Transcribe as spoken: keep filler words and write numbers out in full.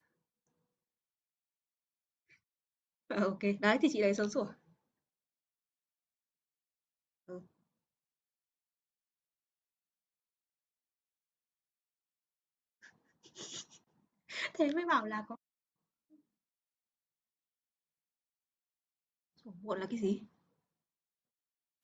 Ờ, OK, đấy thì chị đấy sáng sủa. Ừ. Thế mới bảo là có sủa muộn là cái gì?